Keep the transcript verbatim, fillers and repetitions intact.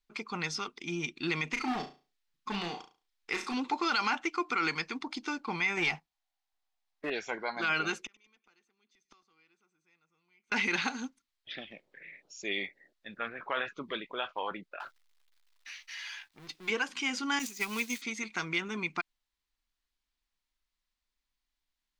que con eso y le mete como, como, es como un poco dramático, pero le mete un poquito de comedia. Sí, exactamente. La verdad es que a mí me parece muy chistoso ver esas escenas, son muy exageradas. Sí, entonces, ¿cuál es tu película favorita? Vieras que es una decisión muy difícil también de mi parte.